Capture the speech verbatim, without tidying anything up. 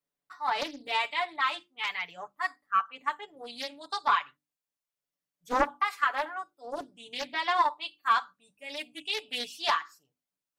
হয় ladder like ম্যানারে, অর্থাৎ ধাপে ধাপে মইয়ের মতো বাড়ে। জ্বরটা সাধারণত দিনের বেলা অপেক্ষা বিকেলের দিকে বেশি আসে।